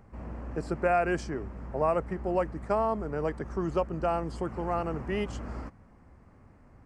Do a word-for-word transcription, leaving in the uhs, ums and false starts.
It's a bad issue. A lot of people like to come and they like to cruise up and down and circle around on the beach.